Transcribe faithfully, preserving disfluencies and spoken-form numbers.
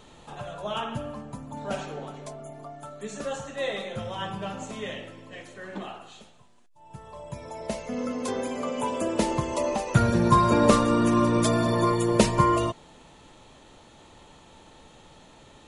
Align pressure washer. Visit us today at align dot c a. Thanks very much.